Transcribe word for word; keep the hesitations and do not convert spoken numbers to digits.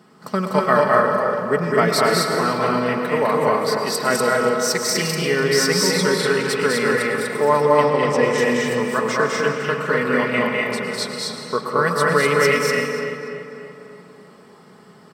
Clinical article, written by Spice Plowman and co-authors, is titled sixteen years Single Surgery Experience with Coral Embolization for Ruptured Intracranial Aneurysms. Recurrence Rates